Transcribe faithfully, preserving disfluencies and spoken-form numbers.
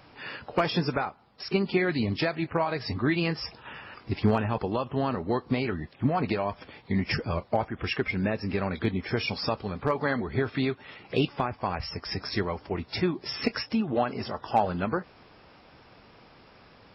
Questions about skincare, the Youngevity products, ingredients. If you want to help a loved one or workmate, or if you want to get off your, uh, off your prescription meds and get on a good nutritional supplement program, we're here for you. eight five five, six six zero, four two six one is our call-in number.